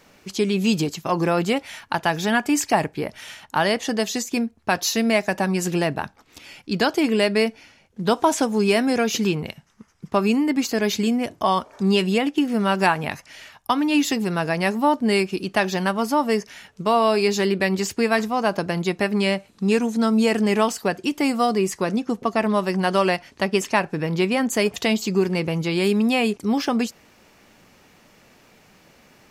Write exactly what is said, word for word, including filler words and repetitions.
chcieli widzieć w ogrodzie, a także na tej skarpie. Ale przede wszystkim patrzymy, jaka tam jest gleba. I do tej gleby dopasowujemy rośliny. Powinny być to rośliny o niewielkich wymaganiach, o mniejszych wymaganiach wodnych i także nawozowych, bo jeżeli będzie spływać woda, to będzie pewnie nierównomierny rozkład i tej wody, i składników pokarmowych. Na dole takiej skarpy będzie więcej, w części górnej będzie jej mniej. Muszą być